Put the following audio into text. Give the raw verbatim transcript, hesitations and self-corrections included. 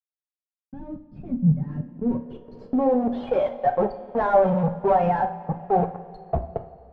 Small ship that was ploughing its way out of the port.